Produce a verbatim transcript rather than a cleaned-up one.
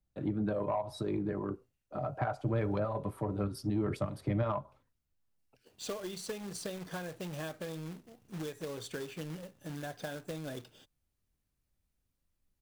even though obviously they were uh, passed away well before those newer songs came out. So are you saying the same kind of thing happening with illustration and that kind of thing? Like,